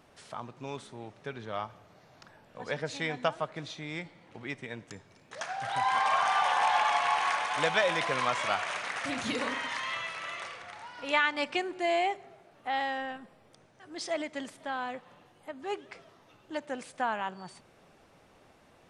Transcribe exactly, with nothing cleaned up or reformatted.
عم بتنوص وبترجع وباخر شيء انطفى كل شيء وبقيتي انت. لبقي لك المسرح. ثانك يو. يعني كنت آه مش ليتل ستار، بيج ليتل ستار على المسرح.